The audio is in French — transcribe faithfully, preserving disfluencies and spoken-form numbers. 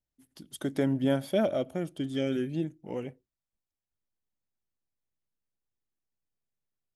Ce que tu aimes bien faire, après, je te dirai les villes. Bon, allez.